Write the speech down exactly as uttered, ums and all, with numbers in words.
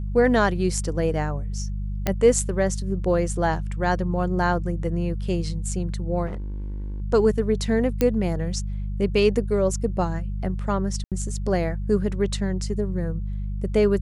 We're not used to late hours." At this, the rest of the boys laughed rather more loudly than the occasion seemed to warrant. But with a return of good manners, they bade the girls goodbye and promised Missus Blair, who had returned to the room, that they would